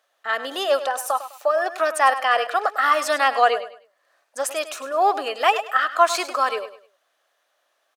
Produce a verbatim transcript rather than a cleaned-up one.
हामीले एउटा सफल प्रचार कार्यक्रम आयोजना गर्यौं जसले ठुलो भिडलाई आकर्षित गर्यो।